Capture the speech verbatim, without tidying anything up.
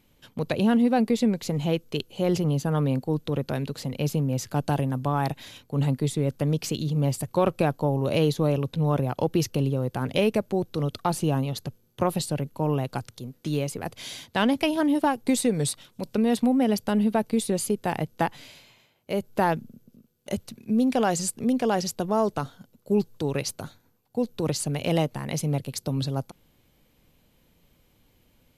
Mutta ihan hyvän kysymyksen heitti Helsingin Sanomien kulttuuritoimituksen esimies Katarina Baer, kun hän kysyi, että miksi ihmeessä korkeakoulu ei suojellut nuoria opiskelijoitaan eikä puuttunut asiaan, josta professorikollegatkin tiesivät. Tämä on ehkä ihan hyvä kysymys, mutta myös mun mielestä on hyvä kysyä sitä, että, että, että minkälaisesta, minkälaisesta valtakulttuurista kulttuurissa me eletään esimerkiksi tuommoisella